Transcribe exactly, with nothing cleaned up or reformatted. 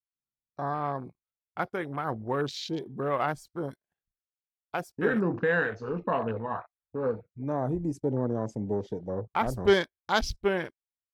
Um, I think my worst shit, bro. I spent. I spent. You're a new parent, so it's probably a lot. Good. No, he be spending money on some bullshit though. I, I spent. I spent